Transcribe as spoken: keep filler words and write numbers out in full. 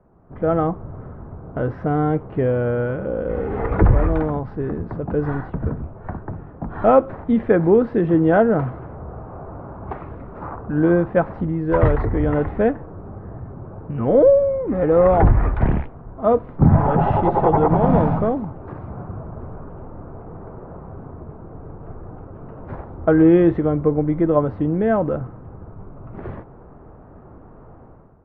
Là, là. À cinq. Euh... Ouais, non, non, ça pèse un petit peu. Hop, il fait beau, c'est génial. Le fertiliseur, est-ce qu'il y en a de fait? Non, mais alors... Hop, on va chier sur demande encore. Allez, c'est quand même pas compliqué de ramasser une merde.